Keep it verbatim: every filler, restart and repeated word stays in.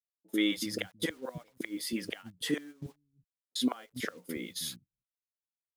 trophies. He's got two Raw trophies. He's got two Smythe trophies.